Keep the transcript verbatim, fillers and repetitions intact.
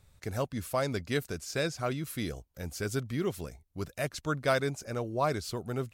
can help you find the gift that says how you feel and says it beautifully with expert guidance and a wide assortment of